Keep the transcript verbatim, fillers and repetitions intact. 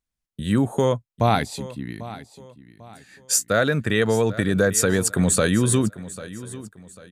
Юхо Пасекевич. Сталин требовал передать Советскому Союзу